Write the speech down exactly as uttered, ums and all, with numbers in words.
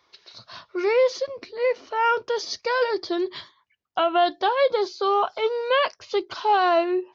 Recently found the skeleton of a dinosaur in Mexico.